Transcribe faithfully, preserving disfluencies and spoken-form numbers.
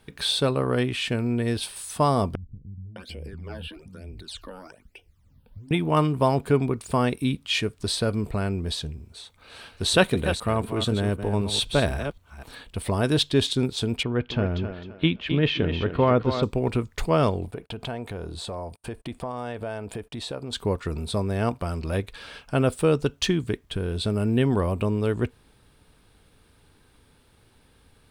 Acceleration is far better imagined than described. Only one Vulcan would fight each of the seven planned missions. The second aircraft was an airborne spare. To fly this distance and to return, each mission required the support of twelve Victor tankers of fifty-five and fifty-seven squadrons on the outbound leg, and a further two Victors and a Nimrod on the return.